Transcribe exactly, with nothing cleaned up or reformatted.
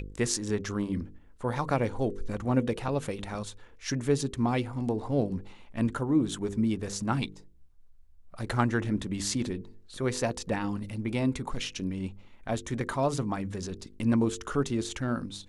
This is a dream, for how could I hope that one of the Caliphate house should visit my humble home and carouse with me this night? I conjured him to be seated, so he sat down and began to question me as to the cause of my visit in the most courteous terms.